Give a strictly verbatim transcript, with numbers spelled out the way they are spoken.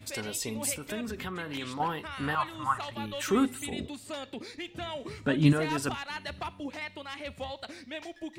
in a sense. The things that come out of your might, mouth might be truthful, but you know there's a